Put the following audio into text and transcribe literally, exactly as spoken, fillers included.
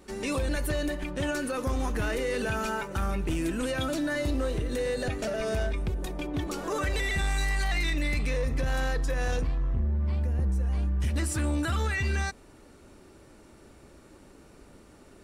Iwe na tene iranza kwa mwaka yela ambilu ya wena ino yelela Uni yalela inige kata Lesunga wena